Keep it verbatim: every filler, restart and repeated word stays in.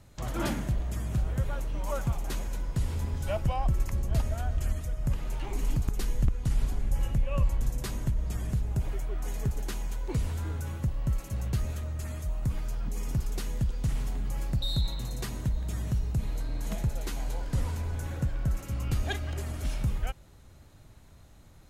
Step up.